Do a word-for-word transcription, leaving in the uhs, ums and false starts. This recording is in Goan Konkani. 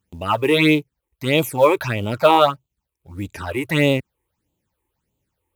बाब रे, तें फळ खायनाका. विखारी तें.